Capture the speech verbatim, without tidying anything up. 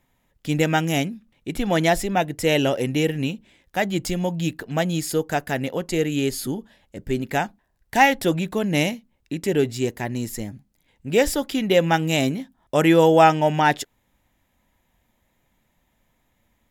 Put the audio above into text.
Kinde mang'eny, itimo nyasi mag telo e nderni ka ji timo gik manyiso kaka ne oter Yesu e piny ka, kae to gikone itero ji e kanise. Ngeso kinde mang'eny oriwo wang'o mach